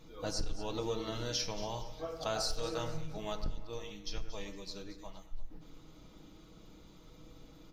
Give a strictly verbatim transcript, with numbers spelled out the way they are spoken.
از اقبال بلند شما قصد دارم حکومتان را اینجا پایه‌گذاری کنم.